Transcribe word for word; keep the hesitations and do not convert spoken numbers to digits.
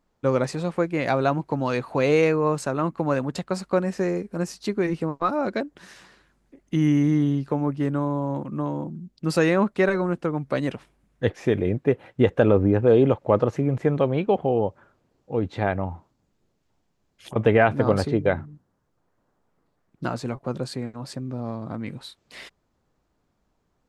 Lo gracioso fue que hablamos como de juegos, hablamos como de muchas cosas con ese, con ese chico y dijimos, ah, bacán. Y como que no, no, no sabíamos que era como nuestro compañero. Excelente. ¿Y hasta los días de hoy los cuatro siguen siendo amigos o hoy ya no? ¿O te quedaste con No, la sí. chica? No, sí, los cuatro seguimos siendo amigos.